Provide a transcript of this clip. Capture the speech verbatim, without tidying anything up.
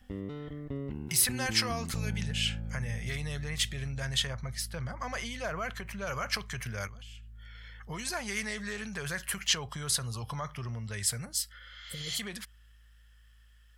İsimler çoğaltılabilir. Hani yayın evlerinin hiçbirinden de şey yapmak istemem. Ama iyiler var, kötüler var, çok kötüler var. O yüzden yayın evlerinde özellikle Türkçe okuyorsanız, okumak durumundaysanız takip edip